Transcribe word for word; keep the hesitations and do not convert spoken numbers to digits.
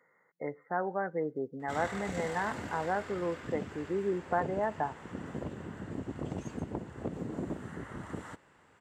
Ezaugarririk nabarmenena adar luze kiribil parea da.